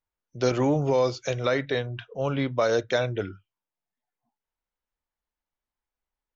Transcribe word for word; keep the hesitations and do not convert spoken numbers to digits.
The room was enlightened only by a candle.